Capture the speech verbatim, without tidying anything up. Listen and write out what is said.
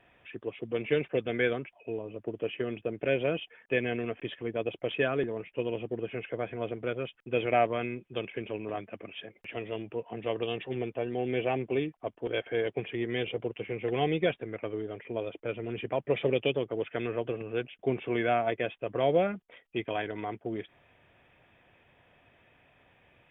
possibles subvencions, però també doncs, les aportacions d'empreses tenen una fiscalitat especial i llavors totes les aportacions que facin les empreses desgraven doncs, fins al noranta per cent. Això ens, ens obre doncs, un ventall molt més ampli a poder fer aconseguir més aportacions econòmiques, també reduir doncs, la despesa municipal, però sobretot el que busquem nosaltres és consolidar aquesta prova i que l'Ironman pugui estar.